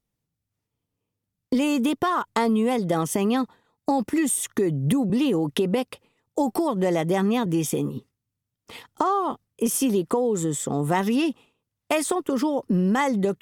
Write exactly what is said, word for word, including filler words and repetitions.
Les départs annuels d'enseignants ont plus que doublé au Québec au cours de la dernière décennie. Or, si les causes sont variées, elles sont toujours mal documentées.